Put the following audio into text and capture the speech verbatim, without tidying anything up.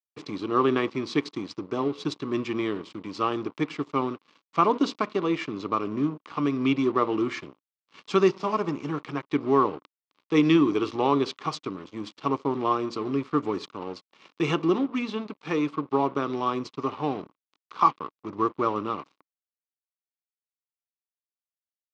fifties and early nineteen sixties, the Bell system engineers who designed the picture phone followed the speculations about a new coming media revolution. So they thought of an interconnected world. They knew that as long as customers used telephone lines only for voice calls, they had little reason to pay for broadband lines to the home. Copper would work well enough.